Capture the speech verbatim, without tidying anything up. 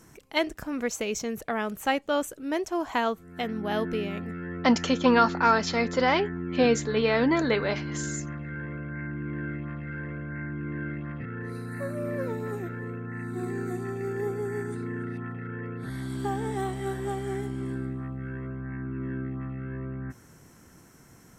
and conversations around sight loss, mental health and well-being. And kicking off our show today, here's Leona Lewis.